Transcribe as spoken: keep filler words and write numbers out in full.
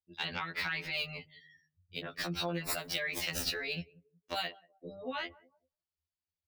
and archiving, you know, components of Jerry's history. But what